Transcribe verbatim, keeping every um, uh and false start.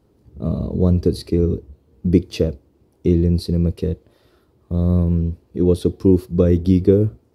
uh, One Third Scale Big Chap Alien Cinema Cat. Um, it was approved by Giga